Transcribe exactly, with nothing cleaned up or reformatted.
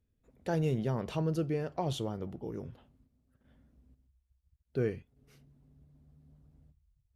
概念一样，他们这边二十万都不够用的。对，